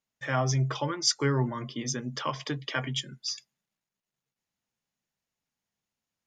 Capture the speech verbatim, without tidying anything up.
housing common squirrel monkeys and tufted capuchins.